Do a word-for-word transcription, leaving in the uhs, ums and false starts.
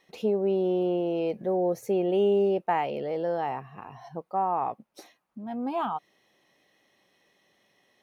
ทีวี ดูซีรีส์ไปเรื่อย ๆ อะค่ะ แล้วก็ มันไม่อยาก